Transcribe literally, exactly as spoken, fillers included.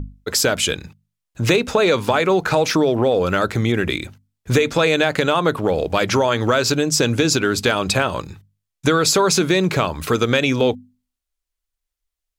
Exception. They play a vital cultural role in our community. They play an economic role by drawing residents and visitors downtown. They're a source of income for the many local